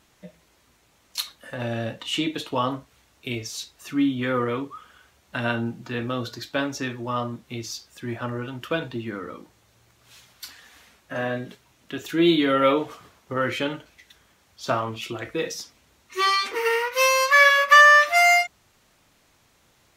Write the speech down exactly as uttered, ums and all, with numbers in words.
Uh, the cheapest one is three euro and the most expensive one is three hundred twenty euro. And the three euro version sounds like this.